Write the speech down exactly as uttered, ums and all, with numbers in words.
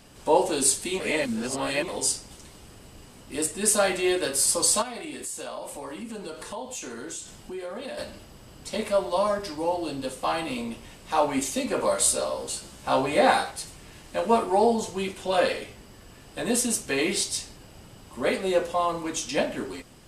both as female and as males, is this idea that society itself, or even the cultures we are in, take a large role in defining how we think of ourselves, how we act, and what roles we play. And this is based greatly upon which gender we are.